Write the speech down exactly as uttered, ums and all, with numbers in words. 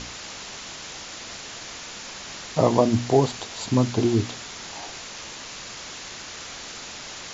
аванпост смотреть